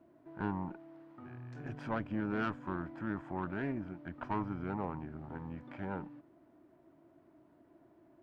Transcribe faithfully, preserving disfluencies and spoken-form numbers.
And it's like you're there for three or four days, it closes in on you, and you can't